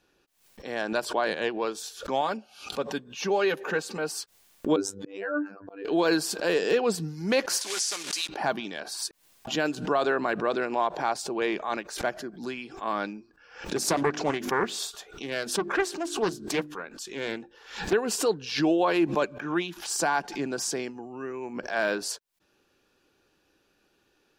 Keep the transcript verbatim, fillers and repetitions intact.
And that's why it was gone. But the joy of Christmas was there, but it was it was mixed with some deep heaviness. Jen's brother, my brother-in-law, passed away unexpectedly on December twenty-first. And so Christmas was different. And there was still joy, but grief sat in the same room as